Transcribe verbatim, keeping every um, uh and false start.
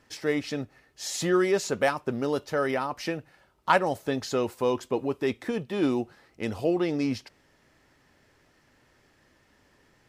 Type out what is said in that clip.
administration serious about the military option? I don't think so, folks, but what they could do in holding these